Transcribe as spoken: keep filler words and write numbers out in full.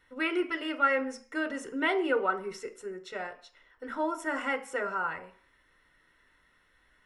Really believe I am as good as many a one who sits in the church and holds her head so high.